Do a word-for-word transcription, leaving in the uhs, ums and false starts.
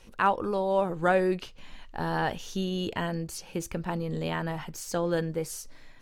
outlaw, a rogue. Uh, he and his companion Lyanna had stolen this